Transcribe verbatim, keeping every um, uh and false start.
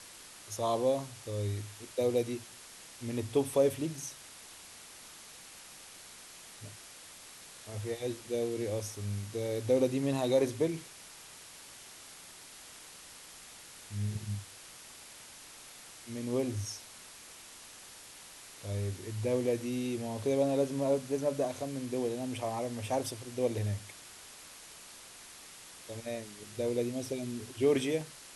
صعبة. طيب الدولة دي من التوب فايف ليجز؟ لا. ما فيهاش دوري اصلا. ده الدولة دي منها جاريس بيل؟ مم. من ويلز؟ طيب الدولة دي، ما هو كده بقى انا لازم لازم ابدأ اخمن دول، لأن انا مش عارف مش عارف صفر الدول اللي هناك. تمام. الدولة دي مثلا جورجيا؟